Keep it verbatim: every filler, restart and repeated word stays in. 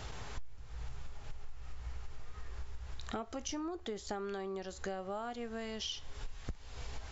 а почему ты со мной не разговариваешь